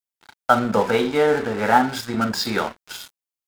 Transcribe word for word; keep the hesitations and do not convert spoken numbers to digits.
En dovella de grans dimensions.